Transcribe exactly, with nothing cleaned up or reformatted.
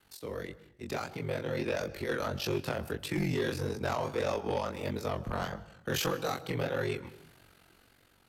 Story, a documentary that appeared on Showtime for two years and is now available on Amazon Prime. Her short documentary,